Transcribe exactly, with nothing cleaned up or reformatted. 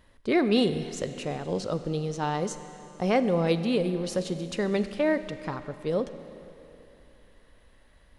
"Dear me," said Traddles, opening his eyes. "I had no idea you were such a determined character, Copperfield."